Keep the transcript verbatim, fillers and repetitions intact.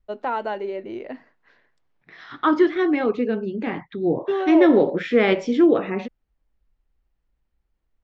大大咧咧。哦，就他没有这个敏感度。哎，那对，我不是哎，其实我还是